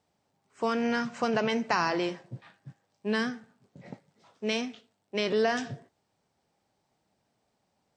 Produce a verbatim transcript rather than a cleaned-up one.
fon, fondamentali, n, ne, nel,